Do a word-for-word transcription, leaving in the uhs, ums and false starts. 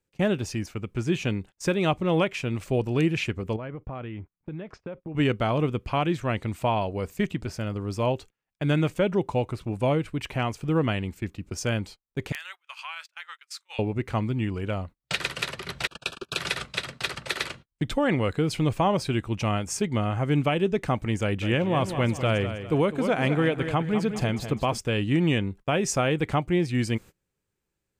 candidacies for the position, setting up an election for the leadership of the Labor Party. The next step will be a ballot of the party's rank and file, worth fifty percent of the result, and then the federal caucus will vote, which counts for the remaining fifty percent. The candidate with the highest aggregate score will become the new leader. Victorian workers from the pharmaceutical giant Sigma have invaded the company's A G M last Wednesday. The workers are angry at the company's attempts to bust their union. They say the company is using